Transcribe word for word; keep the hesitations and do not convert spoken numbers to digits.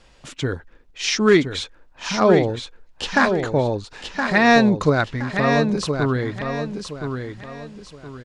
laughter, shrieks, howls, catcalls, hand clapping followed this parade. Followed this parade.